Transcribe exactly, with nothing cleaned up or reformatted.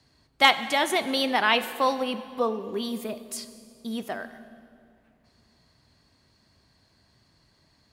That doesn't mean that I fully believe it either.